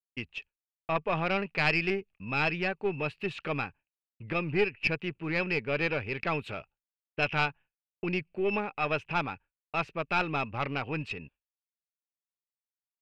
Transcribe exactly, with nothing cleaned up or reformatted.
अपहरणकारीले मारियाको मस्तिष्कमा गम्भीर क्षति पुर्याउने गरेर हिर्काउँछ तथा उनी कोमा अवस्थामा अस्पतालमा भर्ना हुन्छिन्।